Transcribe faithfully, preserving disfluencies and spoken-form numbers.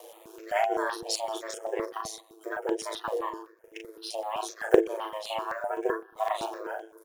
Rep les missions descobertes no pot ser escalfada, si no és a partir d'energia renovable o residual.